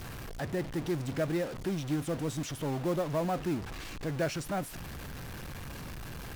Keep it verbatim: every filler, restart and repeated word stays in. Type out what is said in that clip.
опять-таки в декабре тысяча девятьсот восемьдесят шестого года в Алматы, когда шестнадцать